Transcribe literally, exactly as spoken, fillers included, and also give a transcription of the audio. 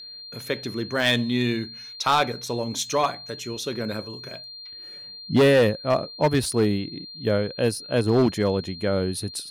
effectively brand new targets along strike that you're also going to have a look at. Yeah, uh, obviously, you know, as as all geology goes, it's